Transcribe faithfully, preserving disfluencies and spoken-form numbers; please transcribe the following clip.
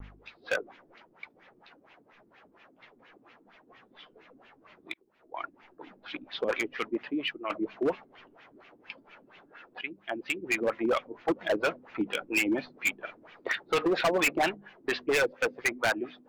So one, two, three. So it should be three, it should not be four. Three, and see, we got the output as a feeder. Name is feeder. So this is how we can display a specific values